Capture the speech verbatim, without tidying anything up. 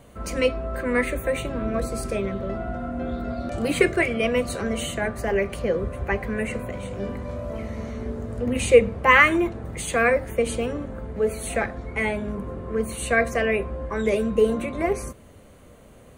To make commercial fishing more sustainable, we should put limits on the sharks that are killed by commercial fishing. We should ban shark fishing with shark and with sharks that are on the endangered list.